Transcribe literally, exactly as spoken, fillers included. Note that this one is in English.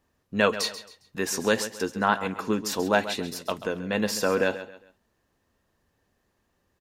Note: this list does not include selections of the Minnesota